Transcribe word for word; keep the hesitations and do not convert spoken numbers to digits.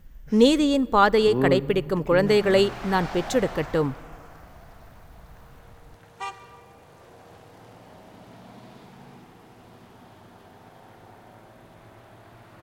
நீதியின் பாதையை கடைப்பிடிக்கும் குழந்தைகளை நான் பெற்றெடுக்கட்டும்.